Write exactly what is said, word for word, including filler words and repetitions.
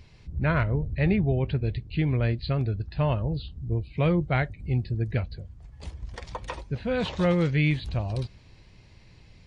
Now any water that accumulates under the tiles will flow back into the gutter. The first row of eaves tiles